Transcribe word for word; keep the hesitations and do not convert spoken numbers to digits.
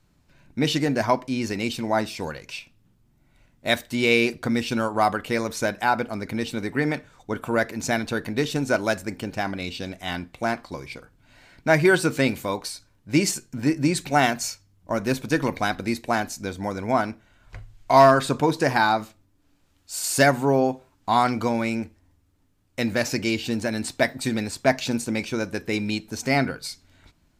Michigan to help ease a nationwide shortage. F D A Commissioner Robert Califf said Abbott, on the condition of the agreement, would correct insanitary conditions that led to the contamination and plant closure. Now, here's the thing, folks. These th- these plants, or this particular plant, but these plants, there's more than one, are supposed to have several ongoing investigations and inspect, excuse me, inspections to make sure that, that they meet the standards.